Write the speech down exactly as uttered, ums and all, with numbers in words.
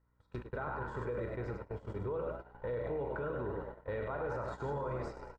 que tratam sobre a defesa do consumidor, é, colocando é, várias ações,